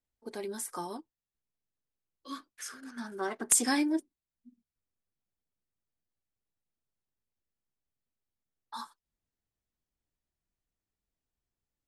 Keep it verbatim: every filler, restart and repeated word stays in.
ことありますか？あ、そうなんだ。やっぱ違います。あ、